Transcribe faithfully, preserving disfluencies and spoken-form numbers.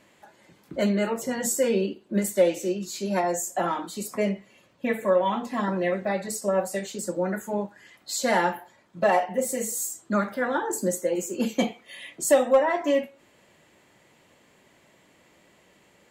In Middle Tennessee, Miss Daisy, she has, um, she's been here for a long time, and everybody just loves her. She's a wonderful chef, but this is North Carolina's Miss Daisy. So what I did